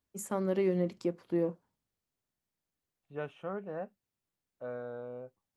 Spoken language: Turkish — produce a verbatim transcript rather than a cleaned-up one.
insanlara yönelik yapılıyor? Ya şöyle, eee